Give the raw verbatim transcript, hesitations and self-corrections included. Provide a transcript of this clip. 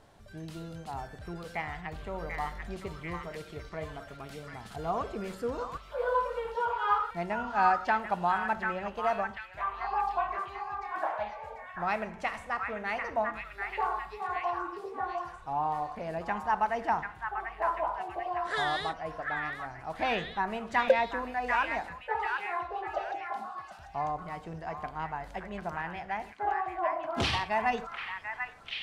dương dương từ tu ca hai châu rồi bà như cái dương và đôi chiếc frame mặt của bà dương mà alo chị mình xuống ngày nắng trong cầm món mặt miếng này kia đấy bọn nói mình chạ snap rồi nấy các bọn ok lấy trong snap bắt đấy cho bắt đây có bàn rồi ok và mình trong nhà chun đây đó nè nhà chun ở chẳng à bài anh min và má nè đấy cái đây